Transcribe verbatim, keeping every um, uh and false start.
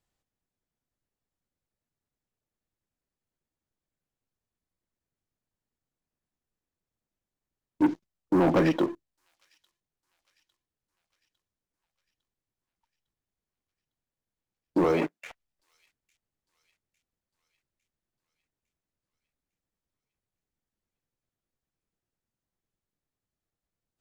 Non, pas du tout. Oui.